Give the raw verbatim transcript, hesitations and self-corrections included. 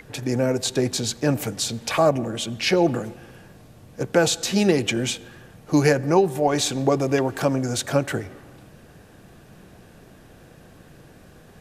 to the United States as infants and toddlers and children, at best teenagers, who had no voice in whether they were coming to this country.